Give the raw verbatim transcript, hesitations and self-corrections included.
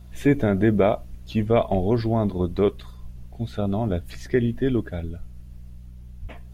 C'est un débat qui va en rejoindre d'autres concernant la fiscalité locale.